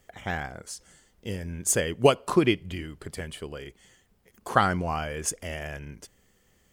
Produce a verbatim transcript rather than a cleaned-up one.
has in, say, what could it do potentially crime-wise and